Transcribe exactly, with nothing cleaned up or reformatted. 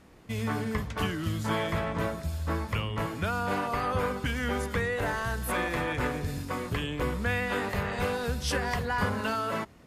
Accusing, no, no, più speranze in me c'è la notte.